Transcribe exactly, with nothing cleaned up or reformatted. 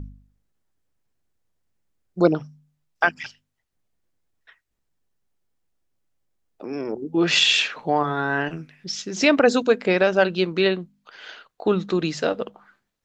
Bueno, Ángel. Mm, Ush, Juan. Sí, siempre supe que eras alguien bien culturizado.